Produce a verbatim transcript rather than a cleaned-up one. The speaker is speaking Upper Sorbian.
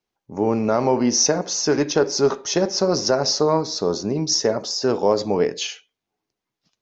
Wón namołwi serbsce rěčacych přeco zaso so z nim serbsce rozmołwjeć.